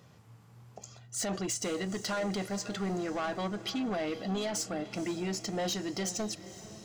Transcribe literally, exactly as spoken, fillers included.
Simply stated, the time difference between the arrival of the P wave and the S wave can be used to measure the distance